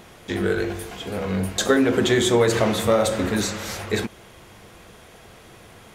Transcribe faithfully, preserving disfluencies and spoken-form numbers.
Really, do you know what I mean? Scream the producer always comes first because it's